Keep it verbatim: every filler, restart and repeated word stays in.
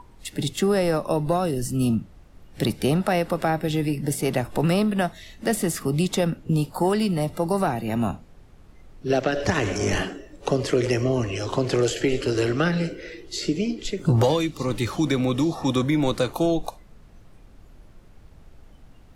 Špričujejo o boju z njim. Pri tem pa je po papeževih besedah pomembno, da se s hudičem nikoli ne pogovarjamo. La battaglia contro il demonio, contro lo spirito del male si vince. Boj proti hudemu duhu dobimo tako,